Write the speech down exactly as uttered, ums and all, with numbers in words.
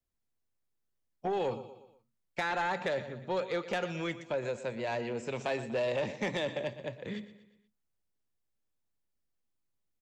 Pô, caraca, pô, eu quero muito fazer essa viagem, você não faz ideia.